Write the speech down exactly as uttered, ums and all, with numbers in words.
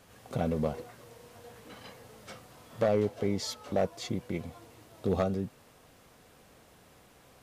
kano ba? Buyer pays flat shipping two hundred